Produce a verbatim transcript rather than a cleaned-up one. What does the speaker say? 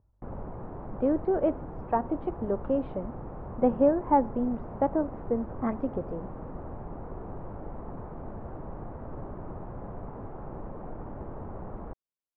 Due to its strategic location, the hill has been settled since antiquity.